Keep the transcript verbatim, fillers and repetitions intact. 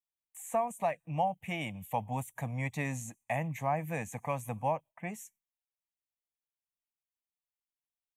Sounds like more pain for both commuters and drivers across the board, Chris?